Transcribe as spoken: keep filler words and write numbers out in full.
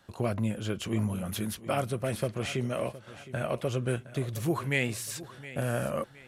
dokładnie rzecz ujmując. Więc bardzo Państwa prosimy o, o to, żeby tych dwóch miejsc